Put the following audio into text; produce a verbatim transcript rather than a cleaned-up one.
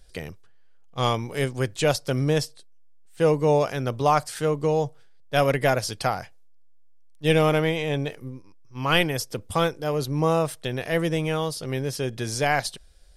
game. Um, if, with just the missed field goal and the blocked field goal, that would have got us a tie. You know what I mean? And minus the punt that was muffed and everything else, I mean, this is a disaster.